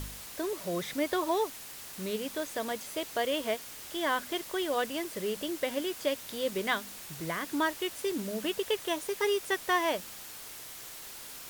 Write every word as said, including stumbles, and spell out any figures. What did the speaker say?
तुम होश में तो हो? मेरी तो समझ से परे है कि आखिर कोई ऑडियंस रेटिंग पहले चेक किए बिना ब्लैक मार्केट से मूवी टिकट कैसे खरीद सकता है?